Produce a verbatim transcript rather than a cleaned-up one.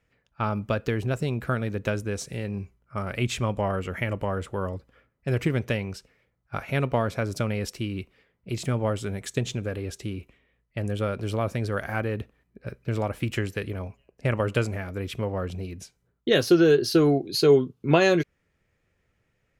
Um, but there's nothing currently that does this in uh, H T M L bars or handlebars world. And they're two different things. Uh, handlebars has its own A S T. H T M L bars is an extension of that A S T. And there's a there's a lot of things that were added. Uh, there's a lot of features that, you know, handlebars doesn't have that H T M L bars needs. Yeah. So the so so my understanding